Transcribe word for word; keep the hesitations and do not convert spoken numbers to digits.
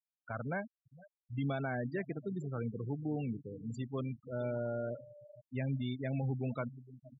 Karena di mana aja kita tuh bisa saling terhubung gitu. Meskipun uh, yang di yang menghubungkan